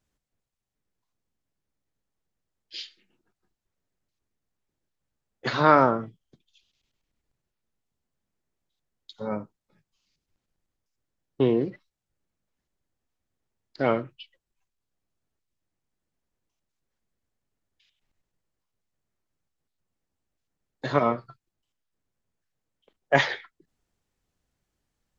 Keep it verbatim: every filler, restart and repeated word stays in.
हाँ हाँ। हम्म। हाँ हाँ।